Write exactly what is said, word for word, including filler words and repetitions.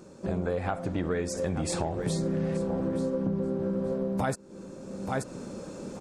and they have to be raised in these homes.